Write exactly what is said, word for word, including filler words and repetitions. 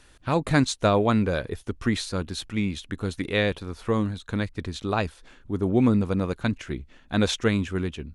How canst thou wonder if the priests are displeased because the heir to the throne has connected his life with a woman of another country and a strange religion?